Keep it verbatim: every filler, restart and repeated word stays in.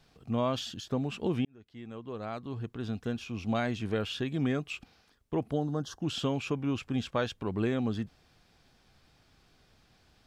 Nós estamos ouvindo aqui na Eldorado representantes dos mais diversos segmentos propondo uma discussão sobre os principais problemas e